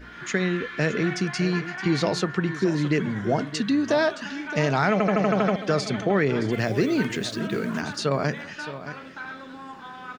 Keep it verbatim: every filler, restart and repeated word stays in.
traded at A T T. He was also pretty clear that he didn't want to do that, and I don't know if Dustin Poirier would have any interest in doing that. So I, so I